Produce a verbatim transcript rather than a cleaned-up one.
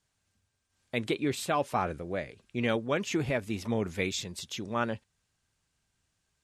and get yourself out of the way. You know, once you have these motivations that you want to